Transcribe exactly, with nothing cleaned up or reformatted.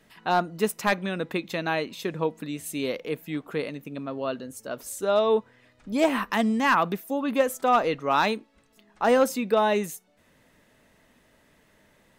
Um, just tag me on a picture and I should hopefully see it if you create anything in my world and stuff. So yeah, and now before we get started, right, I asked you guys